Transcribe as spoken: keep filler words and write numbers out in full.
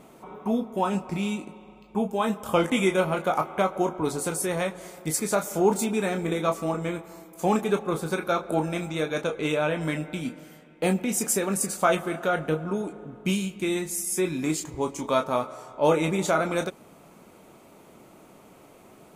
Two point three two point thirty gigahertz का octa core processor से है, जिसके साथ फोर जीबी रैम मिलेगा फोन में। फोन के जो प्रोसेसर का कोड नेम दिया गया था A R M mentee M T six seven six five eight का डब्ल्यू बी के से लिस्ट हो चुका था, और ये भी इशारा मिला था